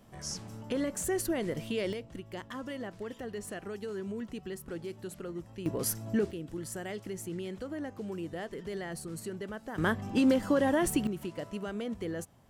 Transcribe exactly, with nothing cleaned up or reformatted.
El acceso a energía eléctrica abre la puerta al desarrollo de múltiples proyectos productivos, lo que impulsará el crecimiento de la comunidad de la Asunción de Matama y mejorará significativamente las